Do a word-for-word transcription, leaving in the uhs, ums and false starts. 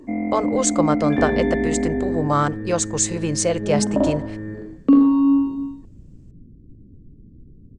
On uskomatonta, että pystyn puhumaan, joskus hyvin selkeästikin.